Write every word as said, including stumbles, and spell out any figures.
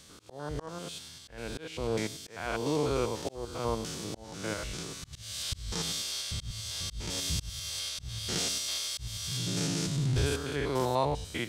performers, and additionally add a little bit of a fuller tone to the long dashes. This particular long speed